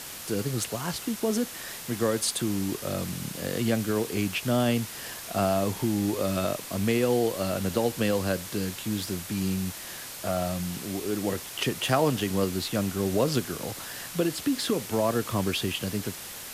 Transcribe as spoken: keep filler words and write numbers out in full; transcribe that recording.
I think it was last week, was it? In regards to um, a young girl, age nine, uh, who uh, a male, uh, an adult male, had uh, accused of being um, or ch- challenging whether this young girl was a girl. But it speaks to a broader conversation. I think that